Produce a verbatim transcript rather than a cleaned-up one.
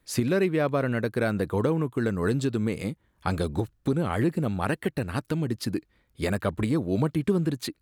சில்லறை வியாபாரம் நடக்கிற அந்த கொடவுனுக்குள்ள நுழைஞ்சதுமே அங்க குப்புன்னு அழுகுன மரக்கட்ட நாத்தம் அடிச்சுது, எனக்கு அப்படியே உமட்டிட்டு வந்துருச்சு.